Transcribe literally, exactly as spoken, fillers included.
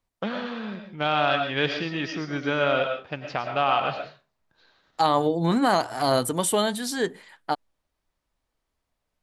那你的心理素质真的很强大了。啊、我我们嘛，呃，怎么说呢？就是